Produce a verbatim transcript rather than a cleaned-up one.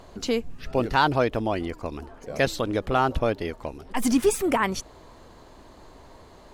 Tee. Spontan heute Morgen gekommen. Ja. Gestern geplant, heute gekommen. Also die wissen gar nicht.